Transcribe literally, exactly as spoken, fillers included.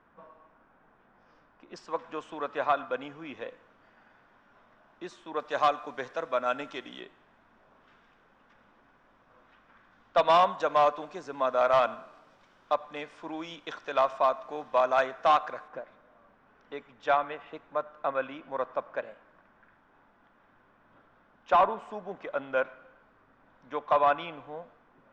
कि इस वक्त जो सूरत हाल बनी हुई है, इस सूरत हाल को बेहतर बनाने के लिए तमाम जमातों के जिम्मेदारान अपने फुरूई इख्तिलाफात को बालाए ताक रखकर एक जामे हिकमत अमली मुरतब करें। चारों सूबों के अंदर जो कवानीन हों